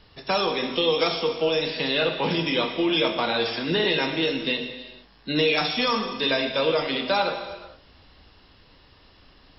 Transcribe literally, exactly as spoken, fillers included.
Estado que en todo caso pueden generar políticas públicas para defender el ambiente, negación de la dictadura militar,